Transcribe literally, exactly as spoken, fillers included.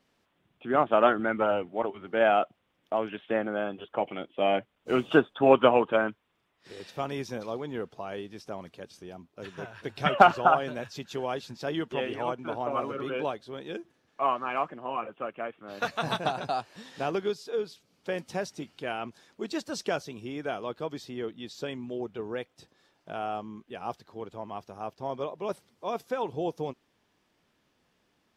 to be honest, I don't remember what it was about. I was just standing there and just copping it. So it was just towards the whole turn. Yeah, it's funny, isn't it? Like when you're a player, you just don't want to catch the um, the, the coach's eye in that situation. So you were probably yeah, hiding behind one of the big bit. blokes, weren't you? Oh, mate, I can hide. It's okay for me. Now, look, it was, it was fantastic. Um, we're just discussing here, though. Like, obviously, you, you seem more direct um, yeah, after quarter time, after half time. But, but I, I felt Hawthorn